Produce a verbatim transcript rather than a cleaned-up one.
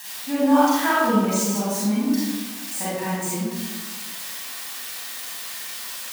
"You're not happy, Missus Osmond," said Pansy.